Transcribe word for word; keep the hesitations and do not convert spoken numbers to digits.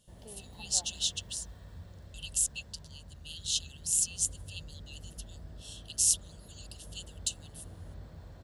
With voice gestures. Unexpectedly, the male shadow seized the female by the throat and swung her like a feather to and fro.